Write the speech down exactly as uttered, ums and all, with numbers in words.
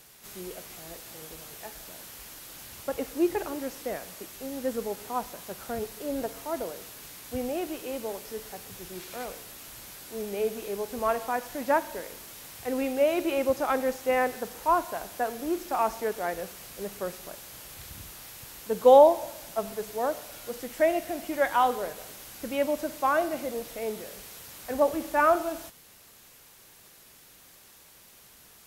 be a parent holding on X-Men. But if we could understand the invisible process occurring in the cartilage, we may be able to detect the disease early. We may be able to modify its trajectory. And we may be able to understand the process that leads to osteoarthritis in the first place. The goal of this work was to train a computer algorithm to be able to find the hidden changes. And what we found was